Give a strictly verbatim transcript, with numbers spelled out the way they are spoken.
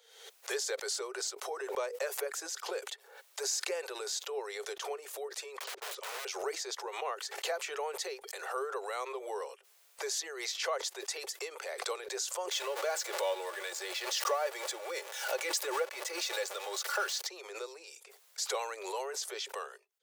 This episode is supported by F X's Clipped, the scandalous story of the twenty fourteen Clippers' racist remarks captured on tape and heard around the world. The series charts the tape's impact on a dysfunctional basketball organization striving to win against their reputation as the most cursed team in the league. Starring Lawrence Fishburne.